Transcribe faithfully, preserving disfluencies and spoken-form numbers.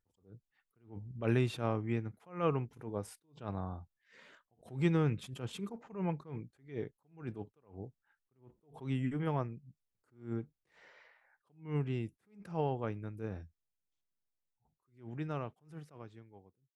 거든. 그리고 말레이시아 위에는 쿠알라룸푸르가 수도잖아. 거기는 진짜 싱가포르만큼 되게 건물이 높더라고. 그리고 또 거기 유명한 그 건물이 트윈타워가 있는데 그게 우리나라 건설사가 지은 거거든.